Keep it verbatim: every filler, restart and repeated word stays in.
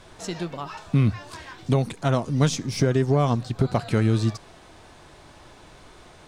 ses deux bras. Mmh. Donc, alors, moi, je, je suis allé voir un petit peu par curiosité